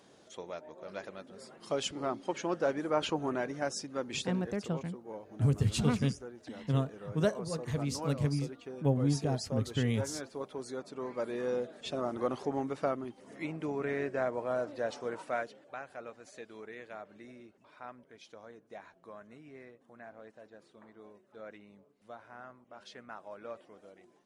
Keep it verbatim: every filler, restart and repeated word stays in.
صحبت بکنم در خدمتتونم. خواهش می‌کنم. خب شما دبیر بخش هنری هستید و بیشتر ارتباط رو با هنر دارید. You know, well that like have you like have you well we've got some experience. ارتباط توضیحاتی رو برای شنوندگان خوبمون بفرمایید. این دوره در واقع جشنواره فجر برخلاف سه دوره قبلی هم رشته‌های دهگانه هنرهای تجسمی رو داریم و هم بخش مقالات رو داریم.